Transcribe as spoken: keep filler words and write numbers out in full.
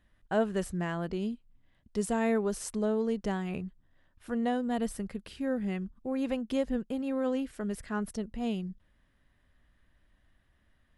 of this malady, Desire was slowly dying, for no medicine could cure him or even give him any relief from his constant pain.